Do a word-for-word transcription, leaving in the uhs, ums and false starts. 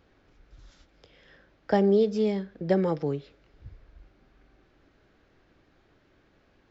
комедия домовой